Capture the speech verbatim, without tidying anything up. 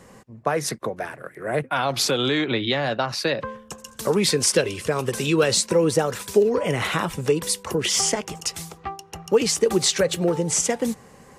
bicycle battery, right? Absolutely. Yeah, that's it. A recent study found that the U S throws out four and a half vapes per second. Waste that would stretch more than seven